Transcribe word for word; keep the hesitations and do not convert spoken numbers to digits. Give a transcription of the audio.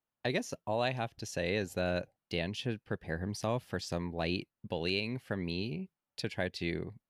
I guess all I have to say is that Dan should prepare himself for some light bullying from me to try to